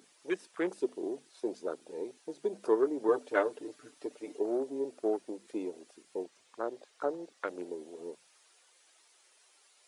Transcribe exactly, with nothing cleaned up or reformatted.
This principle, since that day, has been thoroughly worked out in practically all the important fields of both the plant and amino world.